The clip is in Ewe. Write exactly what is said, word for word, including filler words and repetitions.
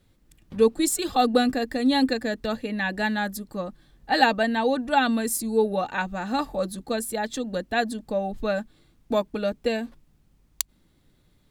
Ɖokuisixɔgbeŋkeke nye ŋkeke tɔxɛ na Ghana dukɔ, elabena woɖo ame siwo wɔ aʋa hexɔ dukɔ sia tso gbetadukɔwo ƒe kpɔkplɔ te.